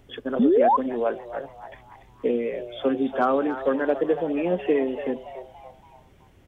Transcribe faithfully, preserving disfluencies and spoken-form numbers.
de la sociedad conyugal. Eh, solicitado el informe de la telefonía, se, se